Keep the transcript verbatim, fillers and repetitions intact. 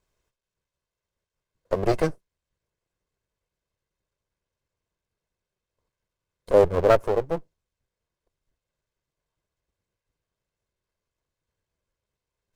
أمريكا. طيب هو بيلعب في أوروبا؟